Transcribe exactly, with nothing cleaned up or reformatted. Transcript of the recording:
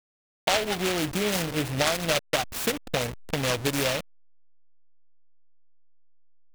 all we're really doing is lining up that sync point from our video